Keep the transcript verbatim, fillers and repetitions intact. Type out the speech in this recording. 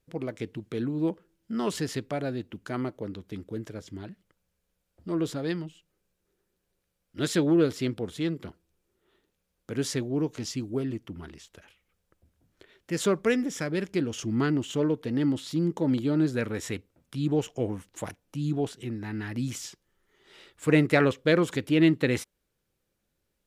por la que tu peludo no se separa de tu cama cuando te encuentras mal? No lo sabemos. No es seguro al cien por ciento, pero es seguro que sí huele tu malestar. ¿Te sorprende saber que los humanos solo tenemos cinco millones de receptivos olfativos en la nariz, frente a los perros que tienen tres?